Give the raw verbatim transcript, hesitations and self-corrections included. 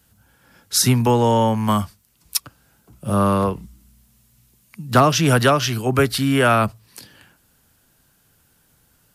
symbolom uh, ďalších a ďalších obetí a